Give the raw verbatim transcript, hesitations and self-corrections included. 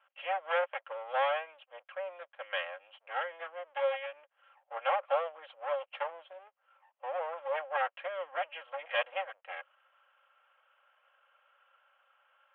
Geographical lines between the commands during the rebellion were not always well chosen, or they were too rigidly adhered to.